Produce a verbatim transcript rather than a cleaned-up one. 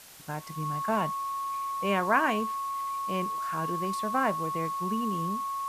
glad to be my God. They arrive, and how do they survive? Where they're gleaning